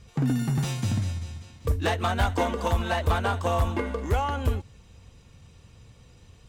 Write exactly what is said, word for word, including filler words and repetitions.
Light man a come, come, light man a come. Run.